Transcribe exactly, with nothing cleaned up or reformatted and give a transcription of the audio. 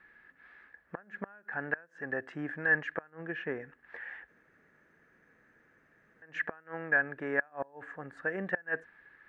Manchmal kann das in der tiefen Entspannung geschehen. Entspannung, dann gehe auf unsere Internet